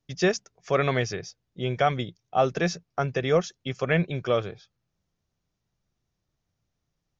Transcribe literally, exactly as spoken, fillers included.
Aquestes foren omeses i, en canvi, altres anteriors hi foren incloses.